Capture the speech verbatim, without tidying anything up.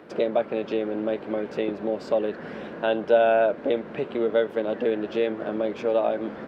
Getting back in the gym and making my routines more solid, and uh, being picky with everything I do in the gym, and make sure that I'm